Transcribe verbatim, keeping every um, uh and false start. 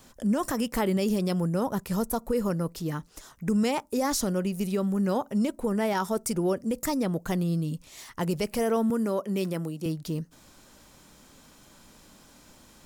no kagi karĩ na ihenya mũno gakĩhota kwĩhonokia. Ndume yaconorithirio mũno nĩ kuona yahotirwo nĩ kanyamũ kanini, agĩthekererwo mũno nĩ nyamũ iria ingĩ.